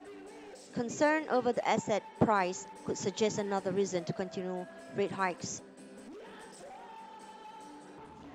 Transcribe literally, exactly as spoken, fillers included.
Concern over the asset price could suggest another reason to continue rate hikes.